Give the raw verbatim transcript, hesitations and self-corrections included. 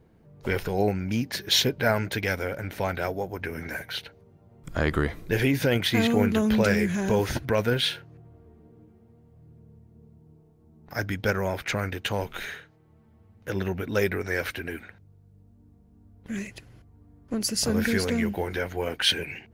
We have to all meet, sit down together, and find out what we're doing next. I agree. If he thinks he's How going to play both brothers, I'd be better off trying to talk a little bit later in the afternoon. Right. Once the sun goes down. I have a feeling you're going to have work soon.